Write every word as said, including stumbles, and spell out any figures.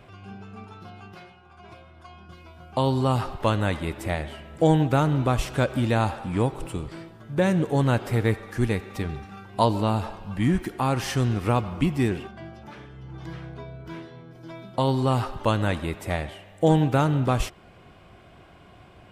Allah bana yeter. Ondan başka ilah yoktur. Ben ona tevekkül ettim. Allah büyük arşın Rabbidir. Allah bana yeter. Ondan başka